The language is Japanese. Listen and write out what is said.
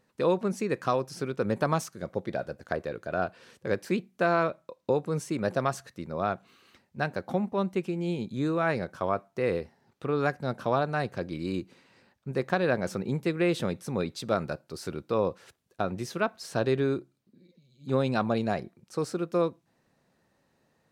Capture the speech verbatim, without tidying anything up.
でオープンシーで買おうとするとメタマスクがポピュラーだって書いてあるから、だからツイッターオープンシーメタマスクっていうのはなんか根本的に ユーアイ が変わってプロダクトが変わらない限りで、彼らがそのインテグレーションをいつも一番だとするとあのディスラプトされる要因があんまりない。そうすると